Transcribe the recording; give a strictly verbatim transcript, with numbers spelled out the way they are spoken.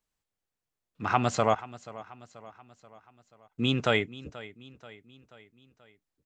محمد صلاح. مين طيب؟